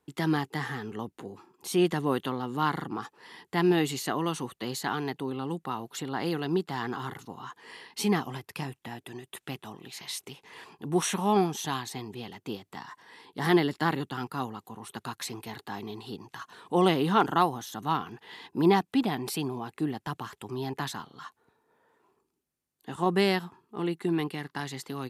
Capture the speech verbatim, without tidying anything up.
Tämä tähän lopu. Siitä voit olla varma. Tämmöisissä olosuhteissa annetuilla lupauksilla ei ole mitään arvoa. Sinä olet käyttäytynyt petollisesti. Boucheron saa sen vielä tietää. Ja hänelle tarjotaan kaulakorusta kaksinkertainen hinta. Ole ihan rauhassa vaan. Minä pidän sinua kyllä tapahtumien tasalla. Robert oli kymmenkertaisesti oikeassa.